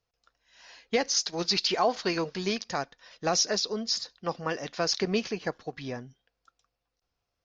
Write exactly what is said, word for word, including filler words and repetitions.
Jetzt, wo sich die Aufregung gelegt hat, lass es uns noch mal etwas gemächlicher probieren.